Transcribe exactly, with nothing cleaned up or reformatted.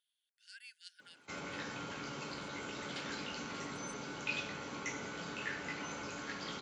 భారీ వాహనాలు